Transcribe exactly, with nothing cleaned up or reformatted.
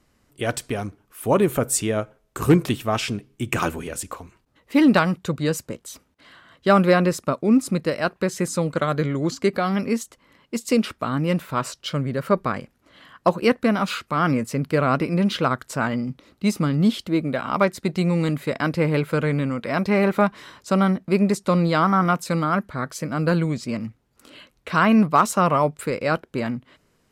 Erdbeeren vor dem Verzehr gründlich waschen, egal woher sie kommen. Vielen Dank, Tobias Betz. Ja, und während es bei uns mit der Erdbeersaison gerade losgegangen ist, ist sie in Spanien fast schon wieder vorbei. Auch Erdbeeren aus Spanien sind gerade in den Schlagzeilen. Diesmal nicht wegen der Arbeitsbedingungen für Erntehelferinnen und Erntehelfer, sondern wegen des Doñana-Nationalparks in Andalusien. Kein Wasserraub für Erdbeeren.